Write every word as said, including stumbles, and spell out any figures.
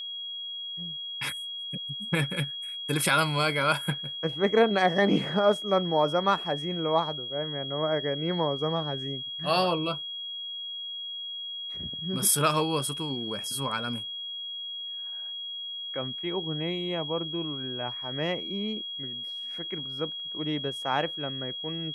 تلفش على مواجع بقى. الفكرة ان اغانيه اصلا معظمها حزين لوحده، فاهم يعني، هو اغانيه معظمها حزين. اه والله. بس لا، هو صوته واحساسه عالمي. كان في اغنية برضو لحماقي، مش فاكر بالظبط بتقول ايه، بس عارف لما يكون